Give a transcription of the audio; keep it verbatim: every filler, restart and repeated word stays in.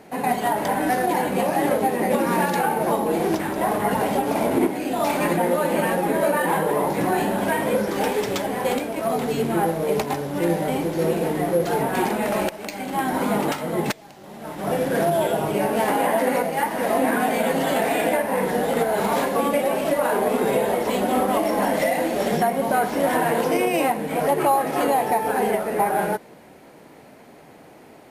Sì, la torcida che